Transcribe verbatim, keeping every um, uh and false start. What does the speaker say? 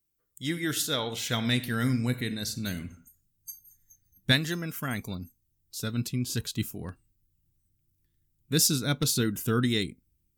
You yourselves shall make your own wickedness known. Benjamin Franklin, seventeen sixty-four. This is episode thirty-eight.